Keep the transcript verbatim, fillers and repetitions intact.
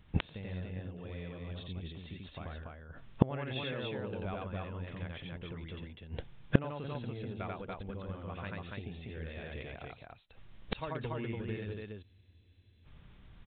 stand in the way of much needed ceasefire. I wanted to share a little bit about my own connection to the region, and also some news about what's been going on behind the scenes here at A I J Cast. It's hard to believe it is